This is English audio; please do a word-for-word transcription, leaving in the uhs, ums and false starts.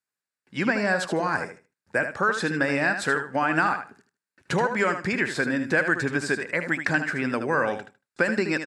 You may ask why. That person may answer, why not? Torbjorn Peterson endeavored to visit every country in the world, spending at